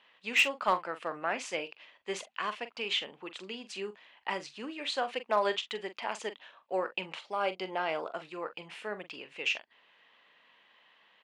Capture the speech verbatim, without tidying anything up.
You shall conquer for my sake this affectation which leads you, as you yourself acknowledge, to the tacit or implied denial of your infirmity of vision.